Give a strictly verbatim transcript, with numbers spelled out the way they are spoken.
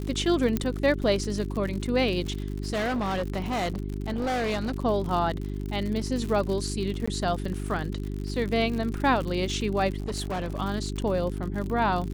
The children took their places according to age, Sarah Maud at the head, and Larry on the coal-hod, and Missus Ruggles seated herself in front, surveying them proudly as she wiped the sweat of honest toil from her brow.